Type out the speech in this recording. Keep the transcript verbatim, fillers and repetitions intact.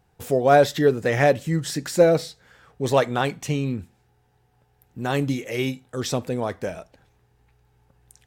for last year that they had huge success was like nineteen ninety-eight or something like that.